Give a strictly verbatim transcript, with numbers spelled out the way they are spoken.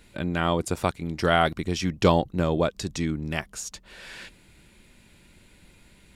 And now it's a fucking drag because you don't know what to do next.